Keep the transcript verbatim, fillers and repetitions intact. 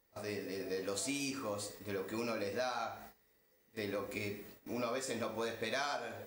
De, de, de los hijos, de lo que uno les da, de lo que uno a veces no puede esperar.